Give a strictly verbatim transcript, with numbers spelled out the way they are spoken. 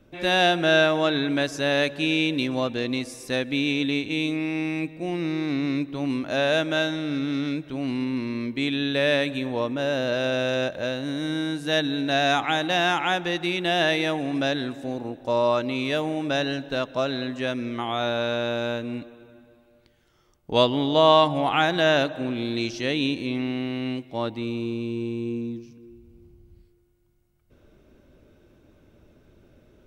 اليتامى والمساكين وابن السبيل إن كنتم آمنتم بالله وما أنزلنا على عبدنا يوم الفرقان يوم التقى الجمعان والله على كل شيء قدير.